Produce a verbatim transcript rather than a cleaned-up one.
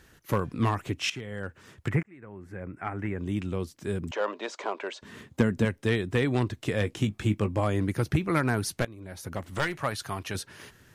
for market share, particularly those um, Aldi and Lidl, those um, German discounters. They're, they're, they they want to uh, keep people buying because people are now spending less. They got very price conscious.